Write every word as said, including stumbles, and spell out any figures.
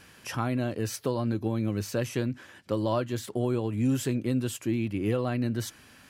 China is still undergoing a recession. The largest oil-using industry, the airline industry,